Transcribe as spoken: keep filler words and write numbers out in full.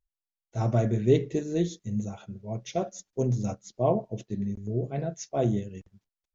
Dabei bewegt sie sich in Sachen Wortschatz und Satzbau auf dem Niveau einer Zweijährigen.